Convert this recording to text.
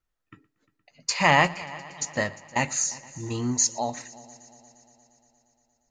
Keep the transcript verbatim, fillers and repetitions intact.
Attack is the best means of